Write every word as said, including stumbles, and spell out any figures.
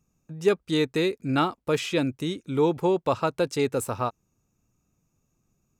ಯದ್ಯಪ್ಯೇತೆ ನ ಪಶ್ಯಂತಿ ಲೋಭೋಪಹತಚೇತಸಃ।